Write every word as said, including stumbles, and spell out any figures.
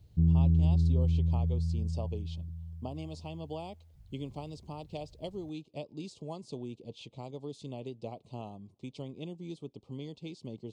Podcast, Your Chicago Scene Salvation. My name is Jaime Black. You can find this podcast every week, at least once a week, at chicago verse united dot com, featuring interviews with the premier tastemakers